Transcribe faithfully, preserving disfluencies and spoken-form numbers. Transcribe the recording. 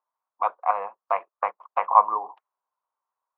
มัดอะไรนะแตกแตกแตกความรู้